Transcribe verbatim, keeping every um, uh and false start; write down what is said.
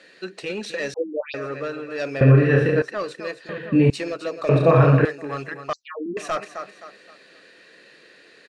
things ऐसे memorable या memory जैसे करके ना उसमें नीचे मतलब कम से कम हंड्रेड टू हंड्रेड साथ